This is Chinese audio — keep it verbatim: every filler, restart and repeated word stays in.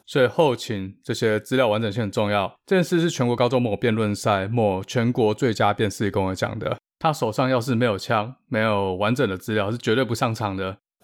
所以后勤这些资料完整性很重要。这件事是全国高中某辩论赛某全国最佳辩士跟我讲的，他手上要是没有枪没有完整的资料是绝对不上场的。